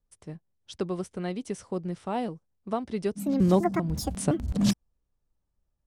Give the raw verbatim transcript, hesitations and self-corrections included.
Чтобы восстановить исходный файл, вам придется немного помучиться.